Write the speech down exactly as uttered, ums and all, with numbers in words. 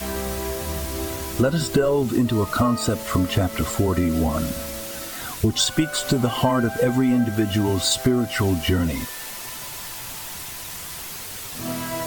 Let us delve into a concept from chapter forty-one, which speaks to the heart of every individual's spiritual journey.